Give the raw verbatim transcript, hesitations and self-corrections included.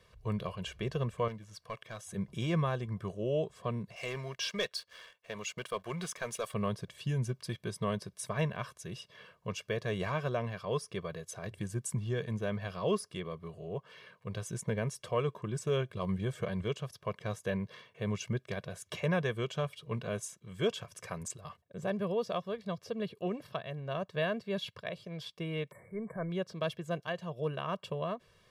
und auch in späteren Folgen dieses Podcasts im ehemaligen Büro von Helmut Schmidt. Helmut Schmidt war Bundeskanzler von neunzehnhundertvierundsiebzig bis neunzehnhundertzweiundachtzig und später jahrelang Herausgeber der Zeit. Wir sitzen hier in seinem Herausgeberbüro und das ist eine ganz tolle Kulisse, glauben wir, für einen Wirtschaftspodcast, denn Helmut Schmidt galt als Kenner der Wirtschaft und als Wirtschaftskanzler. Sein Büro ist auch wirklich noch ziemlich unverändert. Während wir sprechen, steht hinter mir zum Beispiel sein alter Rollator.